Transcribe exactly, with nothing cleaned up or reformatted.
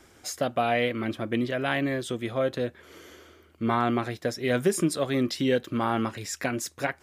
dabei, manchmal bin ich alleine, so wie heute. Mal mache ich das eher wissensorientiert, mal mache ich es ganz praktisch.